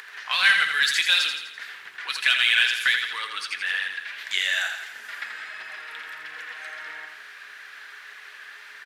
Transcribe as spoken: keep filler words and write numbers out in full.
All I remember is two thousand was coming and I was afraid the world was going to end. Yeah.